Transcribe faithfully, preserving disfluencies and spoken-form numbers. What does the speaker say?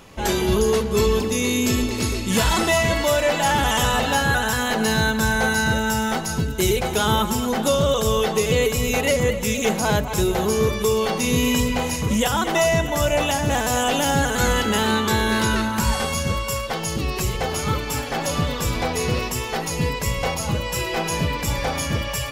तू गोदी यामे मोर लाला नामा एक गो दे रे दिहा तू गोदी यामे मोर लाला नामा।